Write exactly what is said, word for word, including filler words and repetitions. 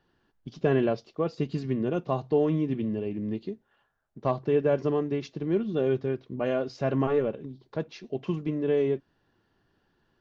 İki tane lastik var. sekiz bin lira. Tahta on yedi bin lira elimdeki. Tahtayı da her zaman değiştirmiyoruz da evet evet bayağı sermaye var. Kaç? otuz bin liraya